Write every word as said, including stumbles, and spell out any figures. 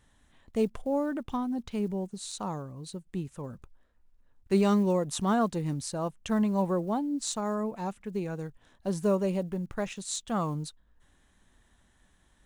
They poured upon the table the sorrows of Beethorpe. The young lord smiled to himself, turning over one sorrow after the other, as though they had been precious stones.